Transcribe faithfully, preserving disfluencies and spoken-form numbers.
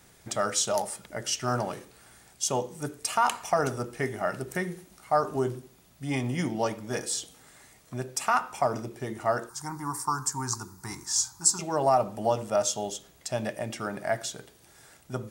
to ourself externally. So the top part of the pig heart, the pig heart would be in you like this. And the top part of the pig heart is going to be referred to as the base. This is where a lot of blood vessels tend to enter and exit. The